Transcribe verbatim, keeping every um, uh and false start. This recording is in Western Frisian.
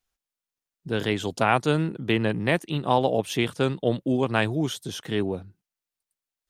De resultaten binne net yn alle opsichten om oer nei hûs te skriuwen.